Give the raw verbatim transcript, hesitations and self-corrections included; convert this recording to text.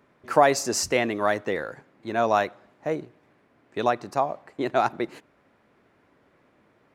Christ is standing right there, you know, like, hey, if you'd like to talk, you know, I mean,